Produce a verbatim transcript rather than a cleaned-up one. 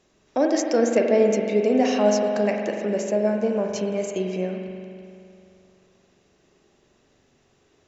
All the stones that went into building the house were collected from the surrounding mountainous area.